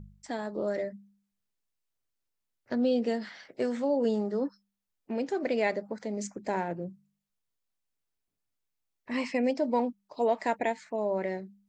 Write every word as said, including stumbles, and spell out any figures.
Tá, agora. Amiga, eu vou indo. Muito obrigada por ter me escutado. Ai, foi muito bom colocar pra fora.